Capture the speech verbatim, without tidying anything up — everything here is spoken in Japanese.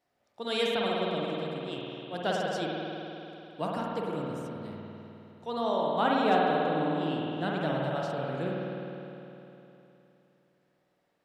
このイエス様のことを見るときに私たち分かってくるんですよね。このマリアと共に涙を流しておられる